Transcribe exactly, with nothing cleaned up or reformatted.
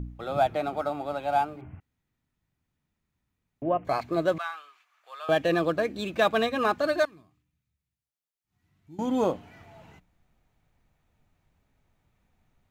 පොළොව වැටෙනකොට මොකද කරන්නේ? ඌවා ප්‍රශ්නද බං? පොළොව වැටෙනකොට කිරි කපන එක නතර කරනවා. ගුරුවෝ